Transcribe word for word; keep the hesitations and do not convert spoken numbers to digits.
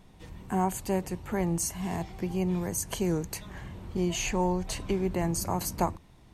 After the prince had been rescued, he showed evidence of shock.